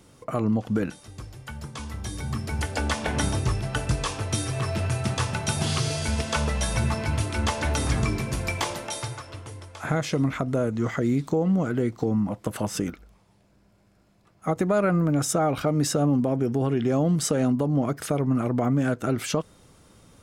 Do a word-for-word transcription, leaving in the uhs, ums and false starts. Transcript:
المقبل. هاشم الحداد يحييكم وإليكم التفاصيل. اعتبارا من الساعة الخامسة من بعد ظهر اليوم سينضم أكثر من أربعمائة ألف شخص